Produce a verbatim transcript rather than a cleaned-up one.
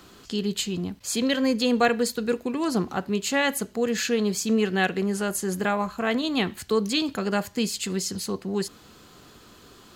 лечения. Всемирный день борьбы с туберкулезом отмечается по решению Всемирной организации здравоохранения в тот день, когда в тысяча восемьсот восемьдесят